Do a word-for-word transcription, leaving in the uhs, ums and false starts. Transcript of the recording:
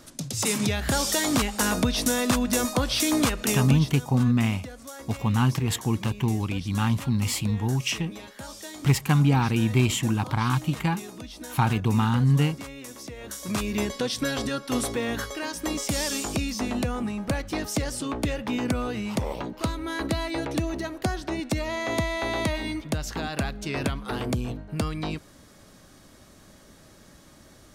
Direttamente con me o con altri ascoltatori di Mindfulness in Voce per scambiare idee sulla pratica, fare domande. В мире точно ждет успех. Красный, серый и зеленый, братья все супергерои, помогают людям каждый день. Да с характером они, но не